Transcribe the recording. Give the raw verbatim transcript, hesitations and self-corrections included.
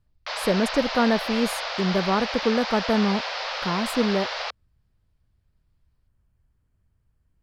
செமஸ்டருக்கான fees இந்த வாரத்துக்குள்ள கட்டணும். காசு இல்ல.